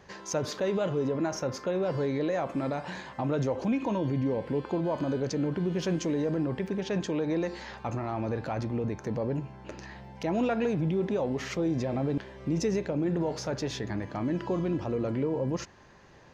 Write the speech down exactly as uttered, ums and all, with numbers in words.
Subscriber হয়ে যাবেন। আর subscriber হয়ে গেলে আপনারা আমরা যখনই কোনো ভিডিও আপলোড করব আপনাদের কাছে নোটিফিকেশান চলে যাবে। নোটিফিকেশান চলে গেলে আপনারা আমাদের কাজগুলো দেখতে পাবেন। কেমন লাগলো এই ভিডিওটি অবশ্যই জানাবেন। নিচে যে কমেন্ট বক্স আছে সেখানে কমেন্ট করবেন। ভালো লাগলেও অবশ্যই